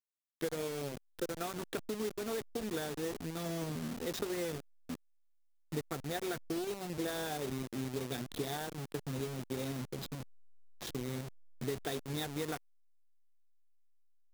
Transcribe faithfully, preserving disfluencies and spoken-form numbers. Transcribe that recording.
pero pero no, nunca fui muy bueno de jungla, de, no, eso de, de farmear la jungla y, y de gankear, nunca se me dio muy bien, entonces, sí, de timear bien la